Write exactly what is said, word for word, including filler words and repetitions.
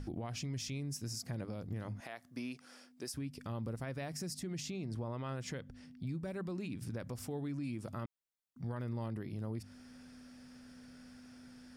washing machines, this is kind of a, you know, hack B this week. Um, but if I have access to machines while I'm on a trip, you better believe that before we leave, I'm running laundry. You know, we've